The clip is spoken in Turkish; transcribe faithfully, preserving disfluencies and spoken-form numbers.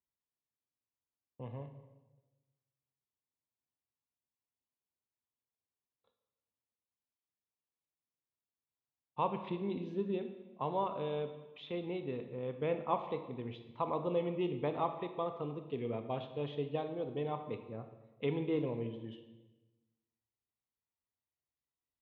Hı hı. Abi filmi izledim ama e, şey neydi? E, Ben Affleck mi demiştin? Tam adına emin değilim. Ben Affleck bana tanıdık geliyor. Ben. Başka şey gelmiyordu. Ben Affleck ya. Emin değilim ama yüzde yüz.